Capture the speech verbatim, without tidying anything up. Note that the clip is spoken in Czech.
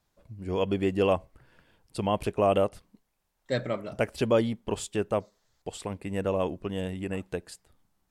že, aby věděla, co má překládat. To je pravda. Tak třeba jí prostě ta poslankyně dala úplně jiný text.